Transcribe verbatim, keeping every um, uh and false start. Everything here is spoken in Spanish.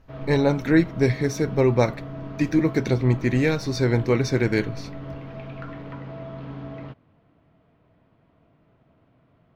el Landgrave de Hesse-Braubach, título que transmitiría a sus eventuales herederos.